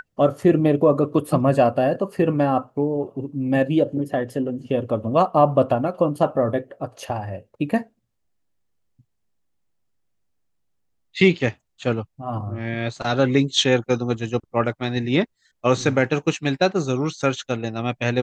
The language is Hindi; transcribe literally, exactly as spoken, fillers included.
और फिर मेरे को अगर कुछ समझ आता है तो फिर मैं आपको, मैं भी अपनी साइड से लिंक शेयर कर दूंगा, आप बताना कौन सा प्रोडक्ट अच्छा है, ठीक है। ठीक है, चलो। हाँ। मैं सारा लिंक शेयर कर दूंगा जो जो प्रोडक्ट मैंने लिए, और उससे हम्म, बेटर कुछ मिलता है तो जरूर सर्च कर लेना। मैं पहले